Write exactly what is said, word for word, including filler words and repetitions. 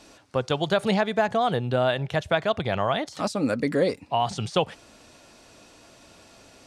But uh, we'll definitely have you back on and uh, and catch back up again, all right? Awesome. That'd be great. Awesome. So